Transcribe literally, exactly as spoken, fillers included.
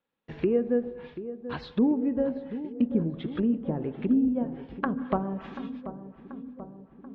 Certezas, as dúvidas e que multiplique a alegria, a paz, a paz.